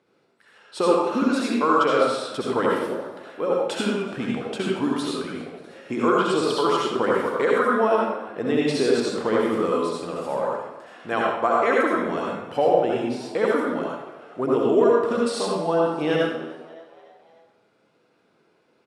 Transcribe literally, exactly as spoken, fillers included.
So who does he urge us to pray for? Well, two people, two groups of people. He urges us first to pray for everyone, and then he says to pray for those in authority. Now, by everyone, Paul means everyone. When the Lord puts someone in